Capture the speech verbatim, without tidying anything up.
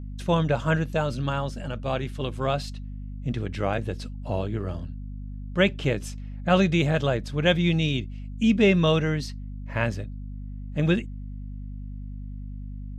formed one hundred thousand miles and a body full of rust into a drive that's all your own. Brake kits, L E D headlights, whatever you need, eBay Motors has it. And with